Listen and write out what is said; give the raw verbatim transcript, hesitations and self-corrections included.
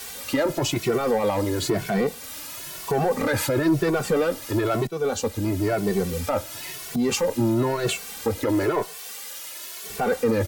que han posicionado a la Universidad de Jaén como referente nacional en el ámbito de la sostenibilidad medioambiental. Y eso no es cuestión menor. Estar en el